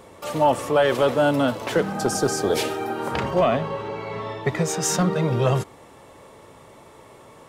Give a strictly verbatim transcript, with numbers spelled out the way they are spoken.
Much more flavour than a trip to Sicily. Why? Because there's something lovely